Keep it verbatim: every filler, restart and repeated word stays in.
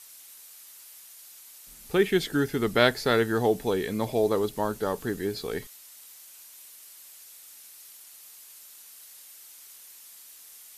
Place your screw through the back side of your hole plate in the hole that was marked out previously.